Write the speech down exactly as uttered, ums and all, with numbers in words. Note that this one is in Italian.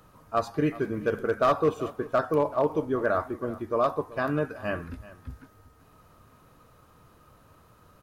Ha scritto ed interpretato il suo spettacolo autobiografico intitolato Canned Ham.